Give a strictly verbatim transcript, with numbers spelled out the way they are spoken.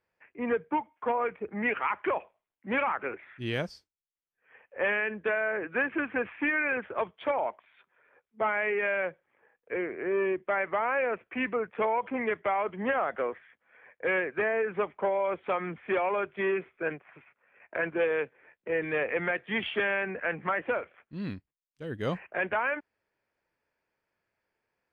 in a book called Miracle, Miracles. Yes. And uh, this is a series of talks by uh, uh, uh, by various people talking about miracles. Uh, there is, of course, some theologists and and, uh, and uh, a magician and myself. Mm, there you go. And I'm